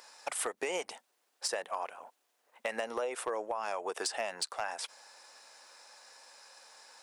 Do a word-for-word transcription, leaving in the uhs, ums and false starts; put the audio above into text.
"God forbid," said Otto, and then lay for a while with his hands clasped.